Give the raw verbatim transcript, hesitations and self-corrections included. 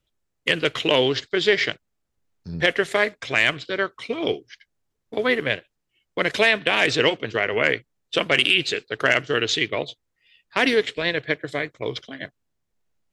in the closed position. Mm. Petrified clams that are closed. Well, wait a minute. When a clam dies, it opens right away. Somebody eats it, the crabs or the seagulls. How do you explain a petrified closed clam?